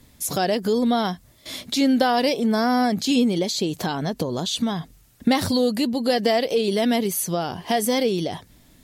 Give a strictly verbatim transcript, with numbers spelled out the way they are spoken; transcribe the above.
Sıxara qılma, cindara inan, cin ilə şeytana dolaşma. Məxluqi bu qədər eyləmə risva, həzər eylə.